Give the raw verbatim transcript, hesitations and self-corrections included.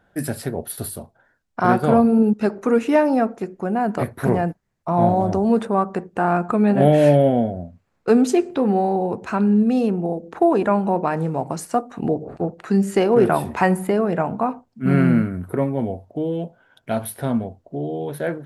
자체가 없었어. 아, 그래서 그럼 백 퍼센트 휴양이었겠구나. 너, 그냥, 백 퍼센트. 어, 어, 어, 너무 좋았겠다. 그러면은 어, 음식도 뭐, 반미, 뭐, 포 이런 거 많이 먹었어? 부- 뭐, 뭐 분새우 이런, 그렇지. 반새우 이런 거? 음, 음, 그런 거 먹고, 랍스터 먹고, 쌀국수